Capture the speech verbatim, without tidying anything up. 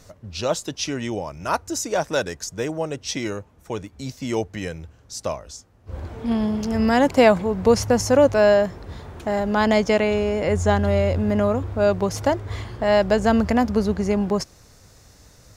just to cheer you on, not to see athletics. They want to cheer for the Ethiopian stars. ማለት ያው ቦስተን ስሮጥ ማናጀሬ እዛ ነው የምኖረው ቦስተን በዛ ምክንያት ብዙ ጊዜም ቦስተን